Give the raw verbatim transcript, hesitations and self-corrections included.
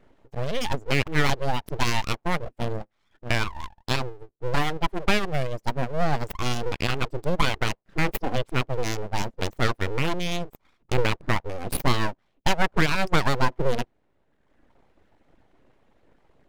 me, as not an idea to buy a product and, uh, and learn different boundaries, different rules, and I had to do that by constantly checking in with myself and my needs and my partner. So it requires that level of communication.